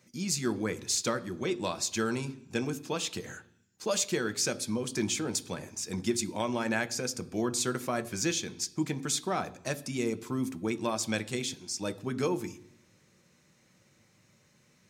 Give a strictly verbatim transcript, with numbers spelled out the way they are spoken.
easier way to start your weight loss journey than with PlushCare. PlushCare accepts most insurance plans and gives you online access to board-certified physicians who can prescribe F D A-approved weight loss medications like Wegovy